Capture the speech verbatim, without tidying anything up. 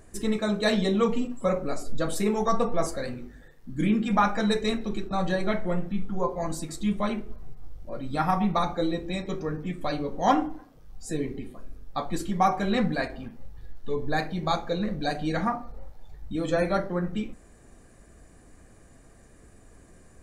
इसकी निकल के आई येलो की पर प्लस, जब सेम होगा तो प्लस करेंगे। ग्रीन की बात कर लेते हैं तो कितना हो जाएगा twenty two upon sixty five, और यहां भी बात कर लेते हैं तो twenty five upon seventy five. अब किसकी बात कर लें, ब्लैक की, तो ब्लैक की बात कर लें, ब्लैक ये रहा, ये हो जाएगा ट्वेंटी